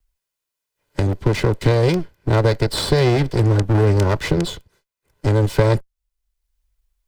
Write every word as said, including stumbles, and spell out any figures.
and push OK. Now that gets saved in my viewing options. And in fact,